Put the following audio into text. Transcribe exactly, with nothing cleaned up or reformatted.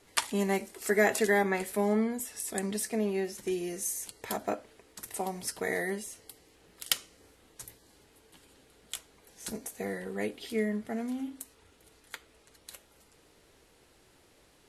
And I forgot to grab my foams, so I'm just going to use these pop-up foam squares since they're right here in front of me.